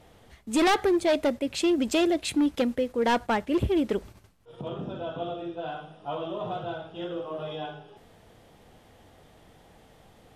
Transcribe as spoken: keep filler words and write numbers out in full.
ಜಿಲ್ಲಾ ಪಂಚಾಯತ್ ಅಧ್ಯಕ್ಷೆ ವಿಜಯಲಕ್ಷ್ಮಿ ಕೆಂಪೇಗೌಡ ಪಾಟೀಲ್ ಹೇಳಿದರು.